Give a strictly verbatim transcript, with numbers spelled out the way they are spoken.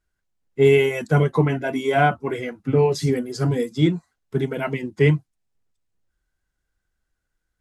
Eh, te recomendaría, por ejemplo, si venís a Medellín, primeramente